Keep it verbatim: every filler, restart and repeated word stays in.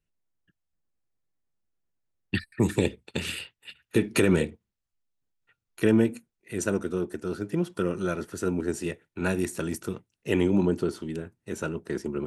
Cre- Créeme, créeme, que es algo que, todo, que todos sentimos, pero la respuesta es muy sencilla. Nadie está listo en ningún momento de su vida. Es algo que simplemente